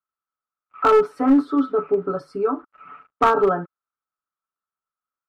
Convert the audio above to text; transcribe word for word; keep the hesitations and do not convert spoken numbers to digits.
Els censos de població parlen